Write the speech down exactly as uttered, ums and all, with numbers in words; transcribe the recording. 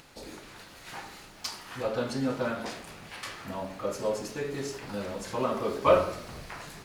Jautājumu ziņotājiem? Nav kāds vēlas izteikties? Nevēlas. Parlējām par.